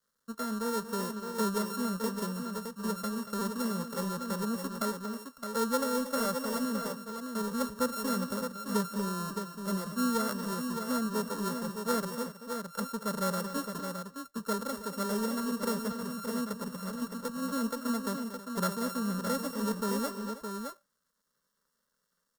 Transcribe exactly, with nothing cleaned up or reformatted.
tratando de que ella siente que en estos diez años que ella tiene de trayectoria musical, ella le dedicará solamente el diez por ciento de su energía y de sus tiempos y de su esfuerzo a su carrera artística, y que el resto se le ayuda a las empresas precisamente porque es artista independiente, como que gracias a sus empresas ella podía